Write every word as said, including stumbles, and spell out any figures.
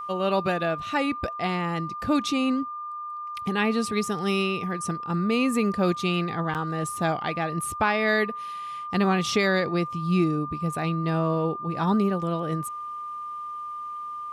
a little bit of hype and coaching. And I just recently heard some amazing coaching around this. So I got inspired and I want to share it with you because I know we all need a little inspiration.